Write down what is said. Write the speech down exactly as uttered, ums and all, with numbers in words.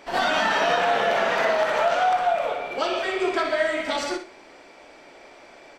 One thing to come very custom.